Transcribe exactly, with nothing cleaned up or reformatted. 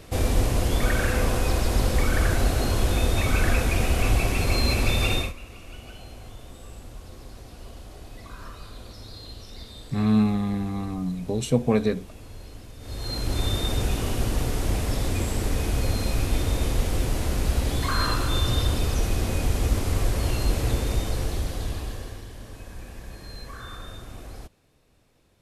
うーん、どうしよう、これで。